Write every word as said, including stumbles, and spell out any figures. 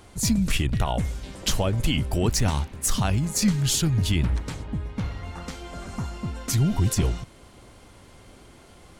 精品道，传递国家财经声音。酒鬼酒，